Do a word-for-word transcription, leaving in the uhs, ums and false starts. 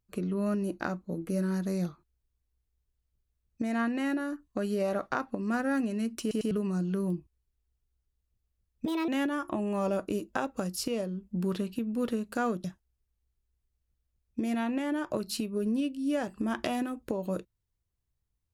kilwongo ni apple gin aryo. Min anena oyero apple ma rangine tye alum alum. Min anena ongolo i apple acel bute ki bute ka oca. Min anena ocibo nyig yat ma en opoko